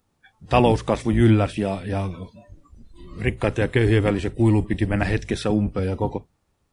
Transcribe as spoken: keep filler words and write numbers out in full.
talouskasvu jylläs ja, ja rikkaiden ja köyhien välisen kuilun piti mennä hetkessä umpeen ja koko